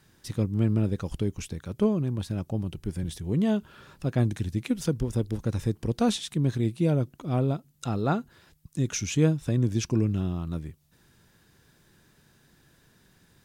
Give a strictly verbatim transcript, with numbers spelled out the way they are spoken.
ικανοποιημένοι με ένα δεκαοκτώ με είκοσι τοις εκατό, να είμαστε ένα κόμμα το οποίο θα είναι στη γωνιά, θα κάνει την κριτική του, θα, θα καταθέτει προτάσεις και μέχρι εκεί, αλλά, αλλά, αλλά εξουσία θα είναι δύσκολο να, να δει.